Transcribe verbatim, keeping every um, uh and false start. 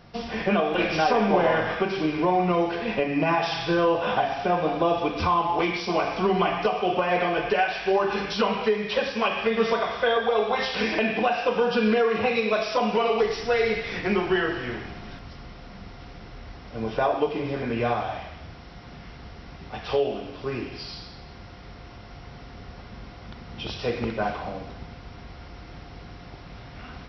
In a late night somewhere between Roanoke and Nashville, I fell in love with Tom Waits, so I threw my duffel bag on the dashboard, jumped in, kissed my fingers like a farewell wish, and blessed the Virgin Mary hanging like some runaway slave in the rear view. And without looking him in the eye, I told him, please, just take me back home.